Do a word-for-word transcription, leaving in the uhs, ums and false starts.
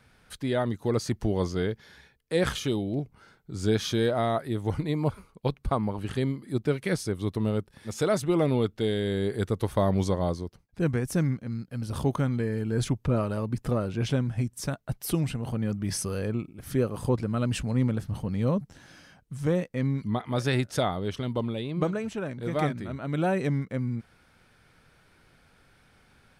הפתיעה מכל הסיפור הזה, איכשהו, זה שהיבואנים עוד פעם מרוויחים יותר כסף. זאת אומרת, נסה להסביר לנו את, את התופעה המוזרה הזאת. תראה, בעצם הם, הם זכו כאן לאיזשהו פער, לארביטראז'. יש להם היצע עצום של מכוניות בישראל, לפי הערכות למעלה מ-שמונים אלף מכוניות, והם... מה, מה זה היצע? יש להם במלאים? במלאים שלהם, הבנתי. כן, כן. המלאי הם... הם...